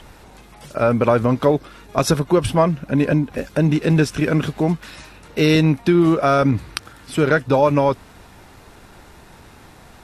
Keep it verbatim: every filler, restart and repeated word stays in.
um, by daai winkel as 'n verkoopsman in die in, in die industrie ingekom en toe um, so ruk daarna